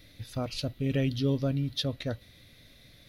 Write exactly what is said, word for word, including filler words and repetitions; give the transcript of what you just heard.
e far sapere ai giovani ciò che accade.